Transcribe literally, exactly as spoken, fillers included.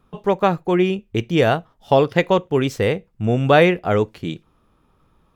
প্ৰকাশ কৰি এতিয়া শলঠেকত পৰিছে মুম্বাইৰ আৰক্ষী